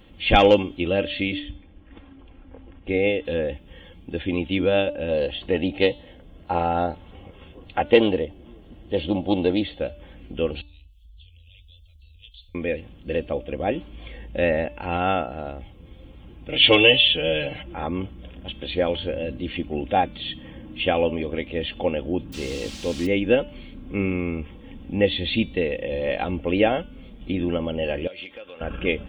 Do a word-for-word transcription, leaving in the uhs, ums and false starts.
Shalom i l'Ersis, que eh, en definitiva eh, es dedica a atendre des d'un punt de vista doncs, també dret al treball eh, a, a persones eh, amb especials eh, dificultats. Shalom jo crec que és conegut de tot Lleida, mm, necessita eh, ampliar i d'una manera lògica, donat que